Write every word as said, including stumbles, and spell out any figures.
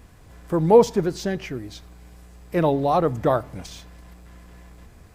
for most of its centuries in a lot of darkness.